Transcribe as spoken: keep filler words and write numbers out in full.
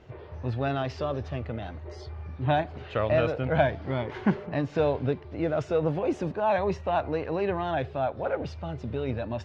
was when I saw the Ten Commandments. Right? Charlton Heston. Right, right. And so the you know, so the voice of God, I always thought later on, I thought, what a responsibility that must